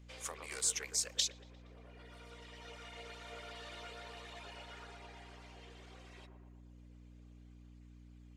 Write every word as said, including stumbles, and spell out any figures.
from your string section.